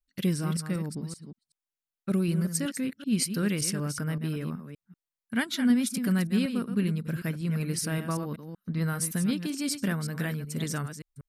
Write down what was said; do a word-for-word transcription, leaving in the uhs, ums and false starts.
Рязанская область. Руины церкви и история села Конобеево. Раньше на месте Конобеева были непроходимые леса и болота. В двенадцатом веке здесь, прямо на границе Рязанской